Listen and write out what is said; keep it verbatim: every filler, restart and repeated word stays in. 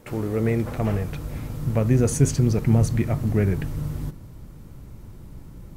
It will remain permanent, but these are systems that must be upgraded.